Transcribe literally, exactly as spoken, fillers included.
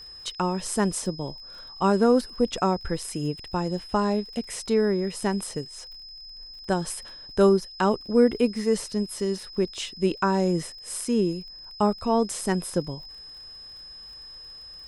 which are sensible are those which are perceived by the five exterior senses. Thus, those outward existences which the eyes see are called sensible.